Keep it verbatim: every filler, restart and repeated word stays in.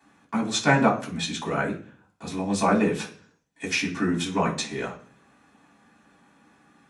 I will stand up for Missus Gray as long as I live, if she proves right here.